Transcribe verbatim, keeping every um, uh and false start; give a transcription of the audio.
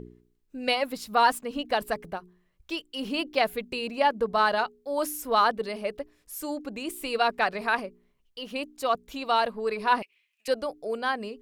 ਮੈਂ ਵਿਸ਼ਵਾਸ ਨਹੀਂ ਕਰ ਸਕਦਾ ਕੀ ਇਹ ਕੈਫੇਟੇਰੀਆ ਦੁਬਾਰਾ ਉਸ ਸੁਆਦ ਰਹਿਤ ਸੂਪ ਦੀ ਸੇਵਾ ਕਰ ਰਿਹਾ ਹੈ। ਇਹ ਚੌਥੀ ਵਾਰ ਹੋ ਰਿਹਾ ਹੈ ਜਦੋਂ ਉਨ੍ਹਾਂ ਨੇ